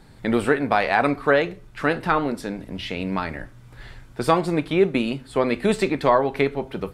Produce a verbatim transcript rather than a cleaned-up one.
and was written by Adam Craig, Trent Tomlinson, and Shane Miner. The song's in the key of B, so on the acoustic guitar we'll capo up to the